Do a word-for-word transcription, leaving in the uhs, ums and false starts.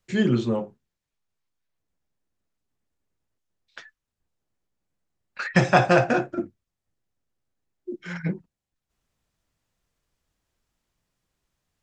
Filhos, não.